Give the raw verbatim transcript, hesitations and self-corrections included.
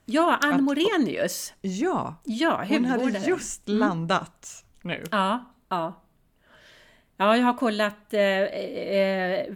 Ja, Ann Morenius. Ja, ja hon hade just mm. landat nu. Ja, ja. Ja, jag har kollat eh, eh,